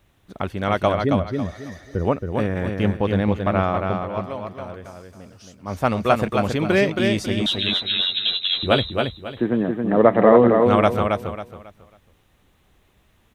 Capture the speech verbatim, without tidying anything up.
al final acaba siendo. Pero bueno, pero bueno eh, tiempo tenemos para comprobarlo cada vez menos. Manzano, un placer como siempre y seguimos. Y vale, y vale, y vale. Sí, señor. Un abrazo, Raúl. Un abrazo, un abrazo.